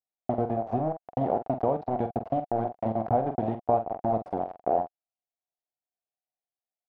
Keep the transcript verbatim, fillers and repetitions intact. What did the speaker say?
Über den Sinn wie auch die Deutung der Vertiefungen liegen keine belegbaren Informationen vor.